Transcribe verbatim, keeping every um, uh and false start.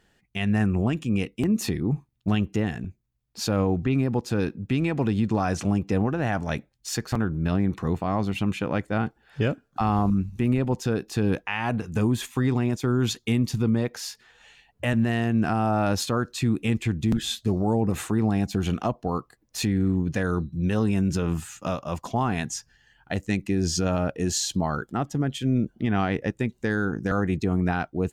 and then linking it into LinkedIn. So being able to being able to utilize LinkedIn, what do they have, like six hundred million profiles or some shit like that? Yeah. Um, being able to to add those freelancers into the mix, and then uh, start to introduce the world of freelancers and Upwork to their millions of uh, of clients, I think is uh, is smart. Not to mention, you know, I, I think they're they're already doing that with